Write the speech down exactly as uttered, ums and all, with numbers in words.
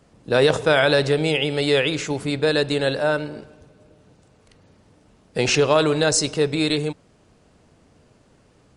لا يخفى على جميع من يعيش في بلدنا الآن انشغال الناس كبيرهم